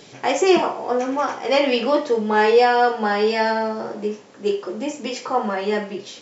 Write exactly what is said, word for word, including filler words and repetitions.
I say !alamak! and then we go to Maya Maya this they this beach called Maya beach